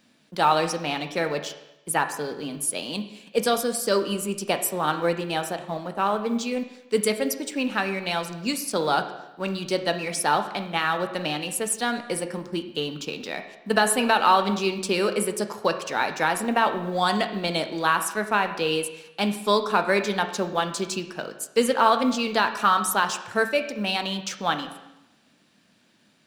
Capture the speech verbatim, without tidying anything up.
dollars a manicure, which is absolutely insane. It's also so easy to get salon-worthy nails at home with Olive and June. The difference between how your nails used to look when you did them yourself and now with the Mani system is a complete game changer. The best thing about Olive and June too is it's a quick dry. It dries in about one minute, lasts for five days, and full coverage in up to one to two coats. Visit olive and june dot com slash perfect mani twenty